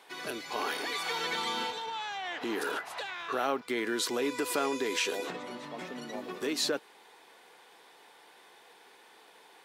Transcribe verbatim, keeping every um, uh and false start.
and pine. Here, proud Gators laid the foundation. They set